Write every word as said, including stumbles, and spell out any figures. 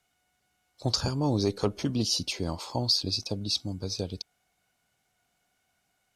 Contrairement aux écoles publiques situées en France, les établissements basés à l'étranger